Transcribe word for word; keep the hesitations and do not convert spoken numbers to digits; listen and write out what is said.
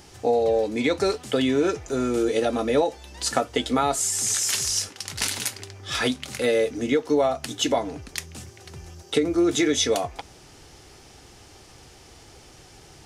魅力という枝豆を使っていきます。はい、えー、魅力はいちばん、天狗印は